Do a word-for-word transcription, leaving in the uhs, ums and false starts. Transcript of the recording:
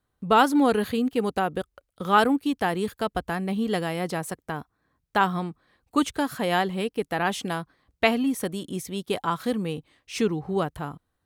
بعض مورخین کے مطابق غاروں کی تاریخ کا پتہ نہیں لگایا جا سکتا تاہم کچھ کا خیال ہے کہ تراشنا پہلی صدی عیسوی کے آخر میں شروع ہوا تھا ۔